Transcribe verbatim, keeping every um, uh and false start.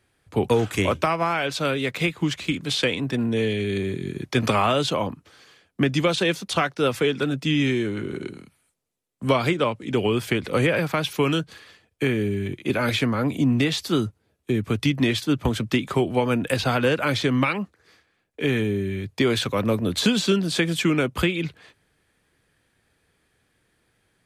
på. Okay. Og der var altså, jeg kan ikke huske helt, hvad sagen den, øh, den drejede sig om. Men de var så eftertragtede, og forældrene, de øh, var helt op i det røde felt. Og her har jeg faktisk fundet øh, et arrangement i Næstved, øh, på ditnæstved punktum d k, hvor man altså har lavet et arrangement. Øh, det var så godt nok noget tid siden, den seksogtyvende april.